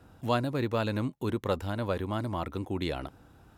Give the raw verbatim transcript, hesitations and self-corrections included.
വനപരിപാലനം ഒരു പ്രധാന വരുമാന മാർഗ്ഗം കൂടിയാണ്.